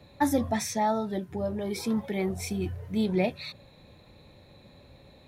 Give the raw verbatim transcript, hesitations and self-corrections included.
Además del pasado del pueblo es imprescindible